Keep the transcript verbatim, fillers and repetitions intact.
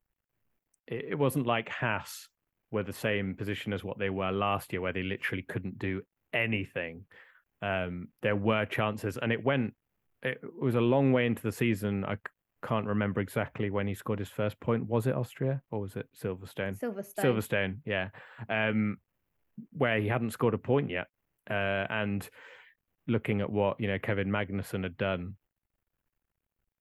it, it wasn't like Haas were the same position as what they were last year, where they literally couldn't do anything. Um, there were chances, and it went. It was a long way into the season. I can't remember exactly when he scored his first point. Was it Austria or was it Silverstone? Silverstone. Silverstone, yeah. Um, where he hadn't scored a point yet, uh, and looking at what you know Kevin Magnussen had done,